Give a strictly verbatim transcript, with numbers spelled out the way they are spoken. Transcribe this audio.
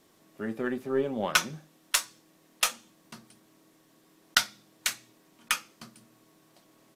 three thirty-three and one.